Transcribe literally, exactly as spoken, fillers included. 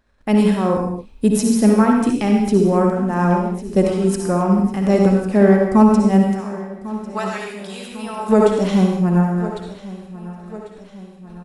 Anyhow, it seems a mighty empty world now that he's gone, and I don't care a continent whether you give me over to the hangman or not.